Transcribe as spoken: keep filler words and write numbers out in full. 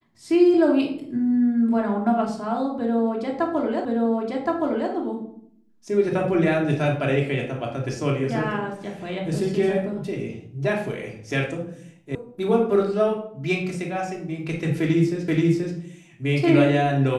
Sí, lo vi. Mm, bueno, aún no ha pasado, pero ya están pololeando, pero ya están pololeando, po. Sí, pues ya están poleando, ya están en pareja, ya están bastante sólidos, ¿cierto? Ya, ya fue, ya fue, Así sí, que, exacto. sí, ya fue, ¿cierto? Igual, por otro lado, bien que se casen, bien que estén felices, felices, bien que lo Sí. hayan logrado